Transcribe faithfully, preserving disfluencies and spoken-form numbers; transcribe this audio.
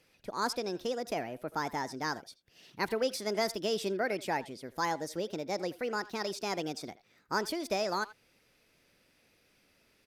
to Austin and Kayla Terry for five thousand dollars. After weeks of investigation, murder charges were filed this week in a deadly Fremont County stabbing incident. On Tuesday, law...